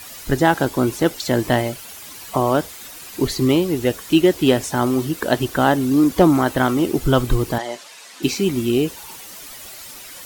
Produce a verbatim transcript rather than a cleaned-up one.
प्रजा का कॉन्सेप्ट चलता है और उसमें व्यक्तिगत या सामूहिक अधिकार न्यूनतम मात्रा में उपलब्ध होता है। इसीलिए